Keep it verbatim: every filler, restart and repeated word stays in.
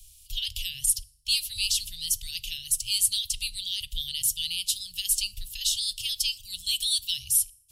Podcast. The information from this broadcast is not to be relied upon as financial investing, professional accounting, or legal advice.